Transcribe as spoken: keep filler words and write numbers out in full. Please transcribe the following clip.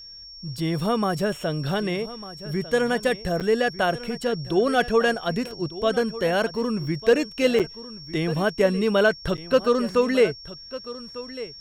जेव्हा माझ्या संघाने वितरणाच्या ठरलेल्या तारखेच्या दोन आठवड्यांआधीच उत्पादन तयार करून वितरित केले तेव्हा त्यांनी मला थक्क करून सोडले.